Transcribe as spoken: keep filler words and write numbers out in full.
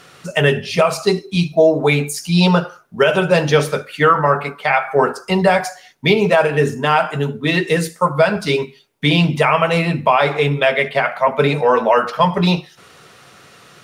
an adjusted equal weight scheme rather than just the pure market cap for its index, meaning that it is not and it is preventing being dominated by a mega cap company or a large company.